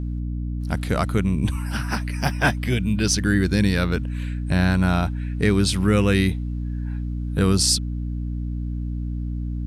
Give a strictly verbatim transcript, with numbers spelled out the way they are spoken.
I, cu- I couldn't I couldn't disagree with any of it. And uh, it was really, it was